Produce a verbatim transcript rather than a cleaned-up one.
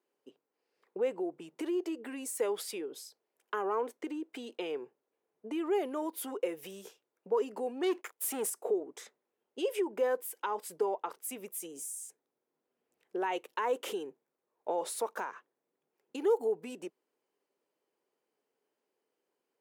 wey go be three degrees Celsius around three p m The rain no too heavy, but e go make things cold. If you get outdoor activities like hiking or soccer, e no go be the